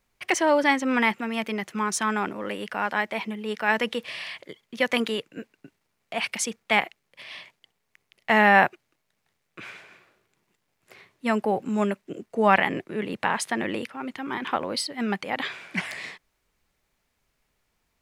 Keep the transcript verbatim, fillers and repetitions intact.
Ehkä se on usein semmoinen, että mä mietin, että mä oon sanonut liikaa tai tehnyt liikaa. Jotenkin, jotenkin ehkä sitten öö, jonkun mun kuoren yli päästänyt liikaa, mitä mä en haluaisi, en mä tiedä.